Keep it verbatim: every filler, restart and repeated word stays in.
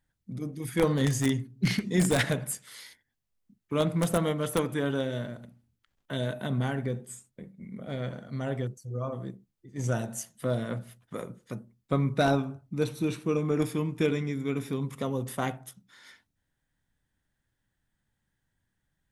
do, do filme em si. Exato. Pronto, mas também bastou ter a, a, a Margaret, a, a Margaret Robbie, exato, para, para, para, para metade das pessoas que foram ver o filme terem ido ver o filme, porque ela de facto